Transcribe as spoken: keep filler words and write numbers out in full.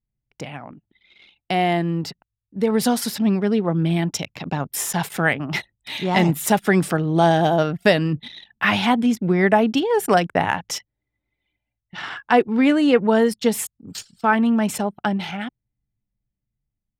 down. And there was also something really romantic about suffering yes. and suffering for love. And I had these weird ideas like that. I really, it was just finding myself unhappy.